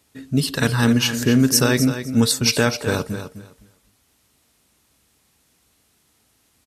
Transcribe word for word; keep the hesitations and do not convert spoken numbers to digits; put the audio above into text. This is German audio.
Nicht einheimische Filme zeigen muss verstärkt werden.